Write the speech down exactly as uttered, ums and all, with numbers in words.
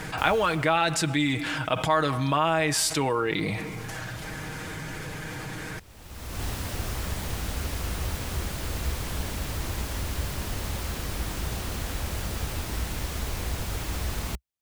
I want God to be a part of my story.